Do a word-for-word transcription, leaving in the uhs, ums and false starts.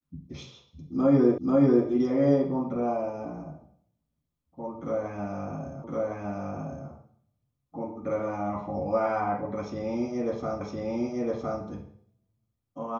No, yo, no, yo diría que contra, contra, contra, contra, joda, contra cien elefantes, cien elefantes.